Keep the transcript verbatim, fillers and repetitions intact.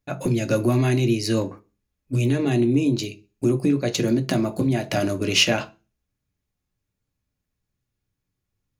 omuyaga gw'amaani erizooba gwine amaani mingi gurikwiruka kiromita makumi ataano buri shaaha.